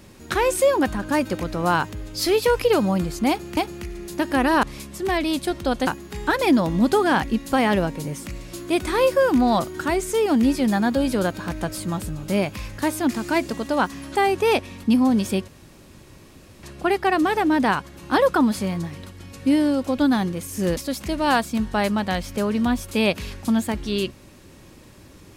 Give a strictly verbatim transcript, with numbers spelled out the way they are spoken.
海水温が高いってことは水蒸気量も多いんですね。ねだからつまりちょっと私雨の元がいっぱいあるわけです。で台風も海水温にじゅうななど以上だと発達しますので、海水温高いってことは大で日本に接近、これからまだまだあるかもしれないということなんです。としては心配まだしておりまして、この先